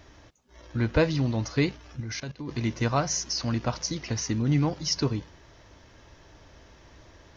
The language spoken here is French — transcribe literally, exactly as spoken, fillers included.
Le pavillon d'entrée, le château et les terrasses sont les parties classées monuments historiques.